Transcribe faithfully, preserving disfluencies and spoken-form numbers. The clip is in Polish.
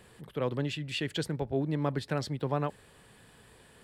która odbędzie się dzisiaj wczesnym popołudniem, ma być transmitowana